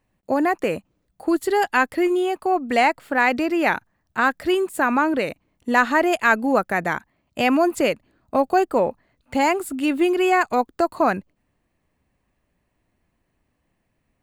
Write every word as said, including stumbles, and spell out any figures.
ᱚᱱᱟᱛᱮ ᱠᱷᱩᱪᱨᱟᱹ ᱟᱹᱠᱷᱨᱤᱧᱤᱭᱟᱹ ᱠᱚ ᱵᱞᱮᱠ ᱯᱷᱨᱟᱭᱰᱮ ᱨᱮᱭᱟᱜ ᱟᱹᱠᱷᱨᱤᱧ ᱥᱟᱢᱟᱝ ᱨᱮ ᱞᱟᱦᱟᱨᱮ ᱟᱹᱜᱩ ᱟᱠᱟᱫᱟ, ᱮᱢᱚᱱᱪᱮᱫ ᱚᱠᱚᱭ ᱠᱚ ᱛᱷᱮᱝᱠᱚᱥᱜᱤᱵᱷᱤᱝ ᱨᱮᱭᱟᱜ ᱚᱠᱛᱚ ᱠᱷᱚᱱ